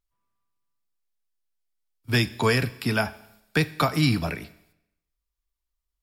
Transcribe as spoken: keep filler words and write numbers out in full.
Veikko Erkkilä, Pekka Iivari.